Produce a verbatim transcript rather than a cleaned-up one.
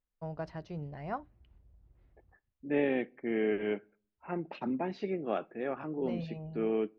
경우가 자주 있나요? 네. 그 한 반반씩인 것 같아요. 한국 네. 음식도